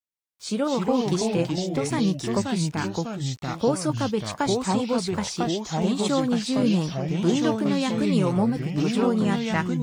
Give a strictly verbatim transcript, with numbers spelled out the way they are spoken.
城を放棄して土佐に帰国した。高祖壁近し大母しかし、天正にじゅうねん、文禄の役に赴く途上にあった。